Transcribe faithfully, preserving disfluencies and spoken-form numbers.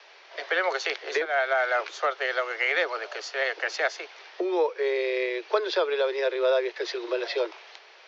Esperemos que sí, esa de... es la, la, la suerte de lo que queremos, de que sea, que sea así. Hugo, eh, ¿cuándo se abre la avenida Rivadavia hasta la circunvalación?